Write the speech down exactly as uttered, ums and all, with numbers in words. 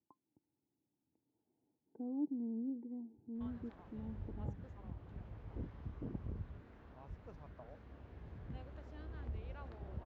голодные игры нубик майнкрафт. 마스크 샀다고? 네, 그때 시원한데 일하고